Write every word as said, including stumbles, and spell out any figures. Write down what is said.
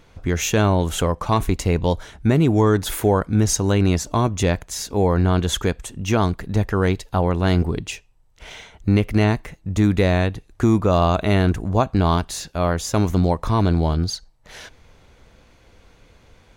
your shelves or coffee table, many words for miscellaneous objects or nondescript junk decorate our language. Knick-knack, doodad, goo-gaw, and whatnot are some of the more common ones.